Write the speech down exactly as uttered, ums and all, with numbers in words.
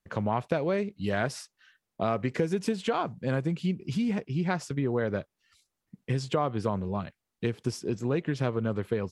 come off that way? Yes, uh, because it's his job. And I think he he he has to be aware that his job is on the line. If, this, if the Lakers have another failed